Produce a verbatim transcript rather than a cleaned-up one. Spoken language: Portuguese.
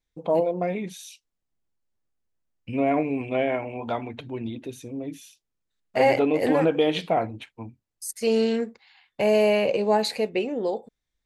São Paulo é mais. Não é um, não é um lugar muito bonito, assim, mas a vida É, noturna é não, bem agitada, tipo. sim, é, eu acho que é bem louco.